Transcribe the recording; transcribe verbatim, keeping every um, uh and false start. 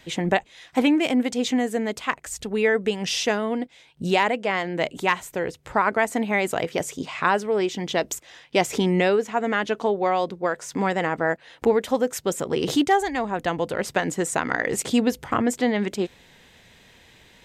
But I think the invitation is in the text. We are being shown yet again that, yes, there is progress in Harry's life. Yes, he has relationships. Yes, he knows how the magical world works more than ever. But we're told explicitly he doesn't know how Dumbledore spends his summers. He was promised an invitation.